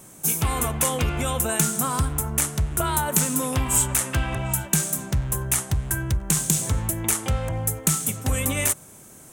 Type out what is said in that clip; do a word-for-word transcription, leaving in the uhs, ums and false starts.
I ono południowe ma barwy mórz i płynie.